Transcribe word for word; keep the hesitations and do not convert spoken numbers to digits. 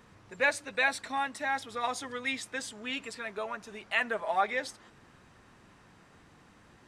The Best of the Best contest was also released this week. It's going to go into the end of August.